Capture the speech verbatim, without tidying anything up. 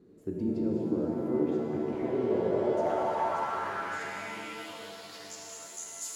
The details for our first Academy Awards.